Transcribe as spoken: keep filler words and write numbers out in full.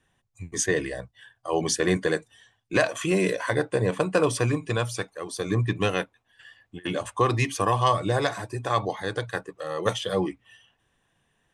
مثال يعني، او مثالين ثلاثه. لا، في حاجات تانية. فانت لو سلمت نفسك او سلمت دماغك للافكار دي بصراحه، لا لا هتتعب وحياتك هتبقى وحشه قوي.